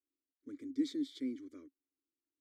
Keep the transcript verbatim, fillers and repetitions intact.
When conditions change without